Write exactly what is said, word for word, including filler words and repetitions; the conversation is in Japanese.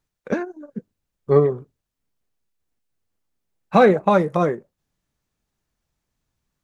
うん。はいはいはい。